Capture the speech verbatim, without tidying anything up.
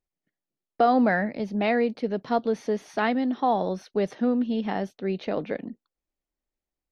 Boehmer is married to the publicist Simon Halls with whom he has three children.